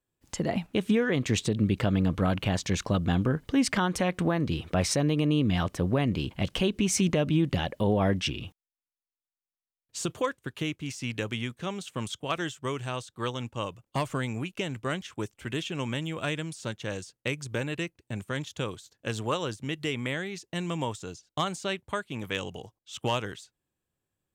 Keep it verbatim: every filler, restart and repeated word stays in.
today. If you're interested in becoming a Broadcasters Club member, please contact Wendy by sending an email to wendy at k p c w dot org. Support for K P C W comes from Squatters Roadhouse Grill and Pub, offering weekend brunch with traditional menu items such as Eggs Benedict and French toast, as well as midday Marys and mimosas. On-site parking available. Squatters.